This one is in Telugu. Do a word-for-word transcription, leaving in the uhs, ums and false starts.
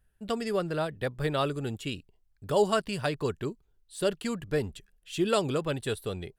పంతొమ్మిది వందల డబ్బై నాలుగు నుంచి Guwahati high court circuit bench Shillong లో పనిచేస్తోంది.